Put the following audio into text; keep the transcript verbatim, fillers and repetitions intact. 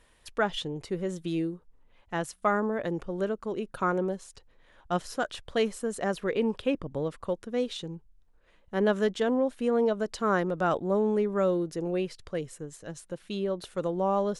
expression to his view, as farmer and political economist, of such places as were incapable of cultivation, and of the general feeling of the time about lonely roads and waste places as the fields for the lawless